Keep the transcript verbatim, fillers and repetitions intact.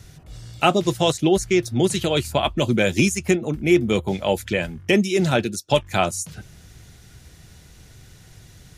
Aber bevor es losgeht, muss ich euch vorab noch über Risiken und Nebenwirkungen aufklären. Denn die Inhalte des Podcasts